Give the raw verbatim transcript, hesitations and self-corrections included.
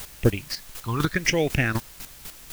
Properties. Go to the control panel.